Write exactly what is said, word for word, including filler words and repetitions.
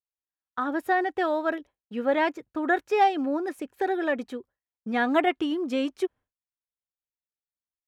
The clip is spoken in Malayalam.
അവസാനത്തെ ഓവറിൽ യുവരാജ് തുടർച്ചയായി മൂന്ന് സിക്സറുകൾ അടിച്ചു. ഞങ്ങടെ ടീം ജയിച്ചു.